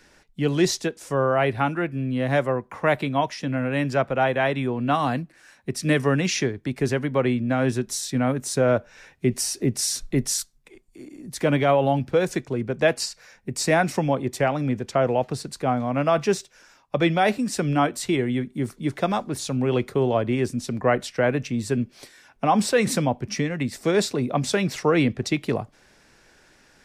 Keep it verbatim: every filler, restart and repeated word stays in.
you list it for eight hundred and you have a cracking auction and it ends up at eight eighty or nine, it's never an issue because everybody knows it's, you know, it's uh, it's it's it's it's going to go along perfectly. But that's it sounds from what you're telling me the total opposite's going on. And I just I've been making some notes here. You, you've you've come up with some really cool ideas and some great strategies, and and I'm seeing some opportunities. Firstly, I'm seeing three in particular.